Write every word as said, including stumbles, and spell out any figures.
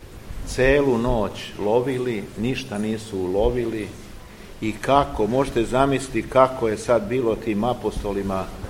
Celu noć lovili, ništa nisu ulovili i kako, možete zamisliti kako je sad bilo tim apostolima